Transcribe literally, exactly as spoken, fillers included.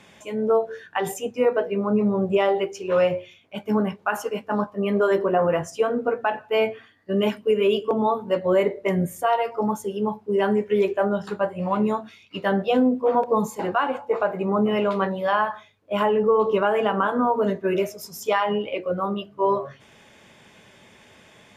haciendo al sitio de Patrimonio Mundial de Chiloé. Este es un espacio que estamos teniendo de colaboración por parte de UNESCO y de ICOMOS, de poder pensar cómo seguimos cuidando y proyectando nuestro patrimonio y también cómo conservar este patrimonio de la humanidad. Es algo que va de la mano con el progreso social, económico,